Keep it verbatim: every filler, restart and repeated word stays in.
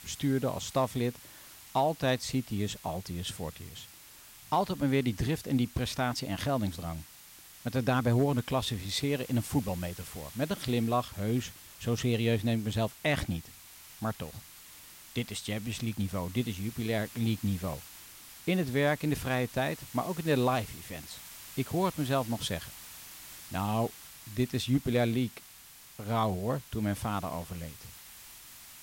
bestuurder, als staflid, altijd Citius, Altius, Fortius. Altijd maar weer die drift en die prestatie- en geldingsdrang. Met het daarbij horende klassificeren in een voetbalmetafoor. Met een glimlach, heus, zo serieus neem ik mezelf echt niet. Maar toch. Dit is Champions League niveau, dit is Jupiler League niveau. In het werk, in de vrije tijd, maar ook in de live events. Ik hoor het mezelf nog zeggen. Nou, dit is Jupiler League rauw hoor, toen mijn vader overleed.